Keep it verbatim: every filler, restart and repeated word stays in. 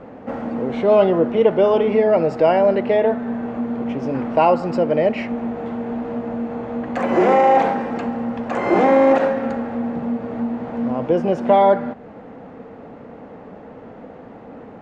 So we're showing a repeatability here on this dial indicator, which is in thousandths of an inch. Now, business card.